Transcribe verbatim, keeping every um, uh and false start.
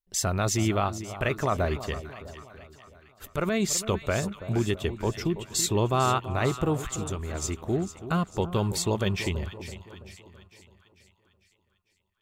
sa nazýva Prekladajte. V prvej stope budete počuť slová najprv v cudzom jazyku a potom v slovenčine.